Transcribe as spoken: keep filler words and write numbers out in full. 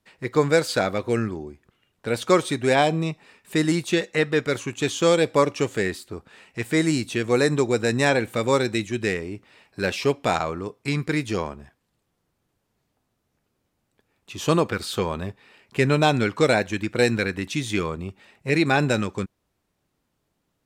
e conversava con lui. Trascorsi due anni, Felice ebbe per successore Porcio Festo e Felice, volendo guadagnare il favore dei giudei, lasciò Paolo in prigione. Ci sono persone che non hanno il coraggio di prendere decisioni e rimandano con